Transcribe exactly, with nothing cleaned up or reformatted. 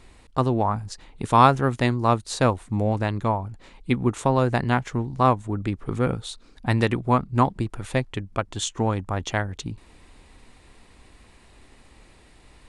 Otherwise, if either of them loved self more than God, it would follow that natural love would be perverse, and that it would not be perfected but destroyed by charity.